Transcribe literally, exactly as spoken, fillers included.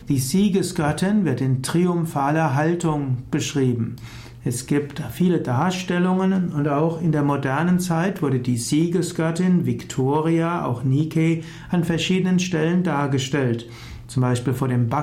Die Siegesgöttin wird in triumphaler Haltung beschrieben. Es gibt viele Darstellungen und auch in der modernen Zeit wurde die Siegesgöttin Victoria, auch Nike, an verschiedenen Stellen dargestellt. Zum Beispiel vor dem